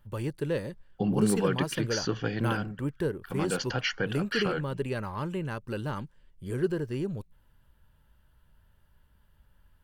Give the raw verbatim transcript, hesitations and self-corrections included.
பயத்துல Um ஒரு சில ungewollte மாசங்களா Klicks zu நான் verhindern, Twitter, kann man das Facebook, Touchpad LinkedIn abschalten. மாதிரியான ஆன்லைன் ஆப்லலாம் எழுதுறதையே